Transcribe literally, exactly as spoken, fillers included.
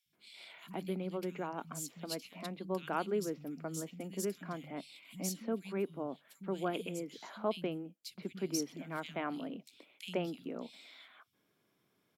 I've been able to draw on so much tangible, godly wisdom from listening to this content. I am so grateful for what is helping to produce in our family. Thank you.